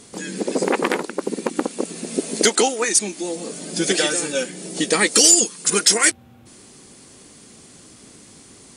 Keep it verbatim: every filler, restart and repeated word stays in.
Dude, go away, it's gonna blow up. Dude, the guy's in there. He died. Go! Drive!